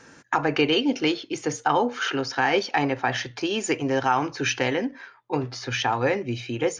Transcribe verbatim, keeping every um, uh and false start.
Aber gelegentlich ist es aufschlussreich, eine falsche These in den Raum zu stellen und zu schauen, wie viele